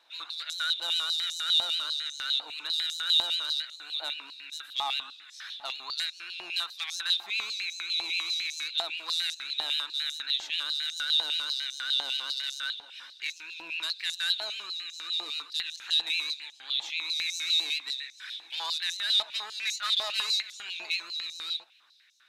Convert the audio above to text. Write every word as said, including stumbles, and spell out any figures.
أو أن نفعل في أموالنا ما نشاء إنك لأنت الحليم الرشيد. قال يا قوم أرأيتم إن